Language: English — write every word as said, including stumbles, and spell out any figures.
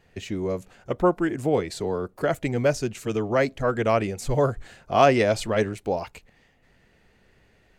issue of appropriate voice or crafting a message for the right target audience or, ah yes, writer's block.